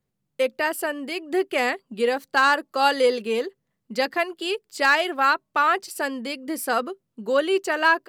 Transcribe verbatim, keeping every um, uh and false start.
एकटा संदिग्धकेँ गिरफ्तार कऽ लेल गेल जखन कि चारि वा पाँच संदिग्धसभ गोली चला